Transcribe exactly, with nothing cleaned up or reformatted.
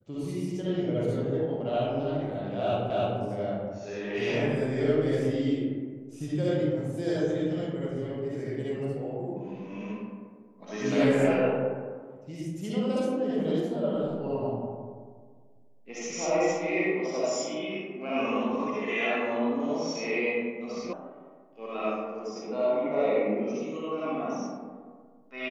¿Tú sí hiciste la inversión de comprar una de calidad? O sea, en el Sí. sentido que sí, sí te animaste a hacer la inversión que sé que no es poco. Ujú. Sí, Y sale cara. este, ¿sí, sí notaste una diferencia, la verdad, o no? Es que, ¿sabes qué? O sea, sí, bueno, no, no te creas, no, no sé, no sé por la cuestión de arriba, eh, yo sí noto más,